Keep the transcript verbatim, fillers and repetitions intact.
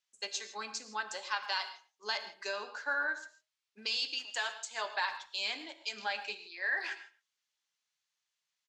that you're going to want to have that let go curve maybe dovetail back in in like a year.